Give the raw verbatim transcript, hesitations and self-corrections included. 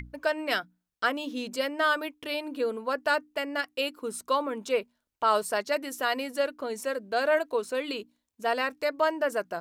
कन्या आनी ही जेन्ना आमी ट्रेन घेवन वतात तेन्ना एक हुस्को म्हणजे पावसाच्या दिसांनी जर खंयसर दरड कोसळ्ळी जाल्यार तें बंद जाता.